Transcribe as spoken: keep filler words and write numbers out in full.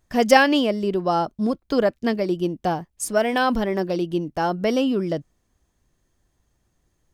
ಖಜಾನೆಯಲ್ಲಿರುವ ಮುತ್ತು ರತ್ನಗಳಿಗಿಂತ ಸ್ವರ್ಣಾಭರಣಗಳಿಗಿಂತ ಬೆಲೆಯುಳ್ಳದ್ದು.